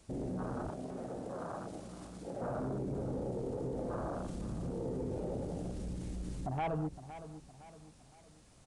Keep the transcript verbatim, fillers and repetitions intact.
And how do we, and how do we, and how do we